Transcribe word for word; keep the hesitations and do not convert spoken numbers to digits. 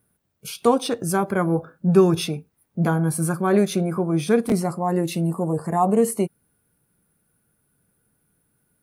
što će zapravo doći danas, zahvaljujući njihovoj žrtvi, zahvaljujući njihovoj hrabrosti.